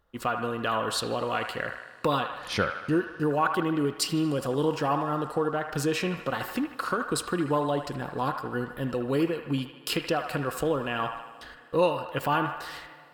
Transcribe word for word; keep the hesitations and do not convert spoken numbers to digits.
five million dollars, so what do I care? But sure, you're you're walking into a team with a little drama around the quarterback position, but I think Kirk was pretty well liked in that locker room, and the way that we kicked out Kendra Fuller now, oh, if I'm